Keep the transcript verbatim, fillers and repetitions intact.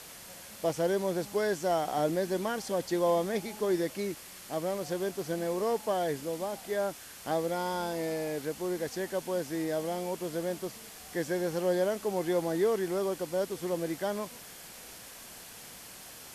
Pasaremos después a, al mes de marzo a Chihuahua, México, y de aquí habrán los eventos en Europa, Eslovaquia, habrá eh, República Checa, pues, y habrán otros eventos que se desarrollarán como Río Mayor y luego el Campeonato Suramericano.